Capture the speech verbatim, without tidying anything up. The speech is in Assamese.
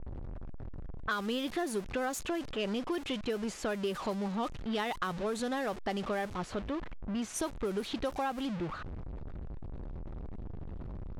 আমেৰিকা যুক্তৰাষ্ট্ৰই কেনেকৈ তৃতীয় বিশ্বৰ দেশসমূহক ইয়াৰ আৱৰ্জনা ৰপ্তানি কৰাৰ পাছতো বিশ্বক প্ৰদূষিত কৰা বুলি দোষ